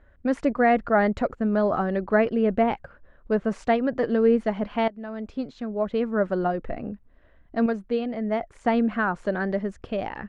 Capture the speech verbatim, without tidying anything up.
Mister Gradgrind took the mill owner greatly aback with the statement that Louisa had had no intention whatever of eloping, and was then in that same house and under his care.